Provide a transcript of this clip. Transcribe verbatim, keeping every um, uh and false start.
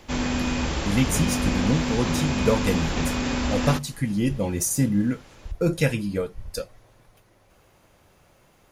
Il existe de nombreux types d'organites, en particulier dans les cellules eucaryotes.